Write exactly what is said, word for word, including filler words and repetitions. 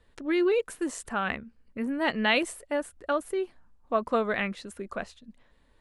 Three weeks this time. Isn't that nice? Asked Elsie, while Clover anxiously questioned.